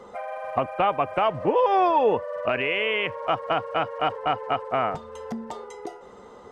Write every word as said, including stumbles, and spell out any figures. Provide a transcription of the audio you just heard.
हक्का बक्का बू। अरे